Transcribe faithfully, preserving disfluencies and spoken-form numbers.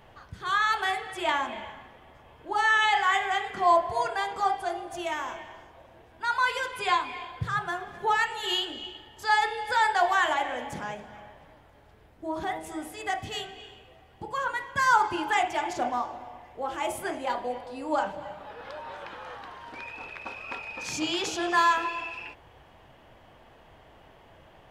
他们讲外来人口不能够增加，那么又讲他们欢迎真正的外来人才。我很仔细的听，不过他们到底在讲什么，我还是了不久啊。其实呢，